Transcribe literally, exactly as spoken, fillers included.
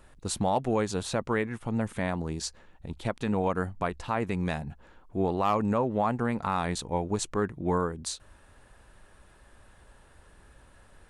The small boys are separated from their families and kept in order by tithing men, who allowed no wandering eyes or whispered words.